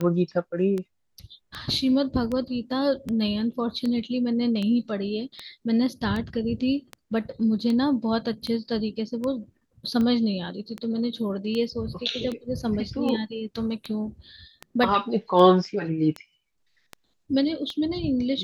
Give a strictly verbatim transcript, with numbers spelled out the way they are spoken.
वो गीता पढ़ी? श्रीमद् भगवत गीता नहीं, अनफॉर्चुनेटली मैंने नहीं पढ़ी है। मैंने स्टार्ट करी थी बट मुझे ना बहुत अच्छे तरीके से वो समझ नहीं आ रही थी, तो मैंने छोड़ दी ये सोच के कि जब मुझे समझ तो नहीं आ रही है तो मैं क्यों। बट आपने कौन सी वाली ली थी? मैंने उसमें ना इंग्लिश